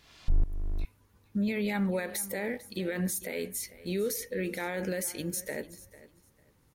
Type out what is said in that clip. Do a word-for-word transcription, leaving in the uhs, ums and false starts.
Merriam-Webster even states "use regardless" instead.